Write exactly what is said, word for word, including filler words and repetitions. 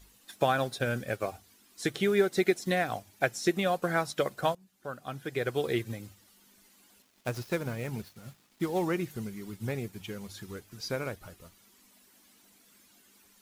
final term ever. Secure your tickets now at sydney opera house dot com for an unforgettable evening. As a seven a m listener, you're already familiar with many of the journalists who work for the Saturday paper.